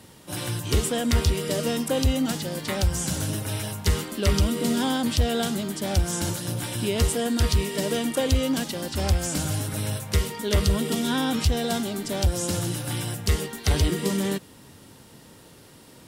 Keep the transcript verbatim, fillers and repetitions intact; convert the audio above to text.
Yesemajida bengicela ingajaja lo muntu ngamshela ngimthanda Yesemajida bengicela ingajaja lo muntu ngamshela ngimthanda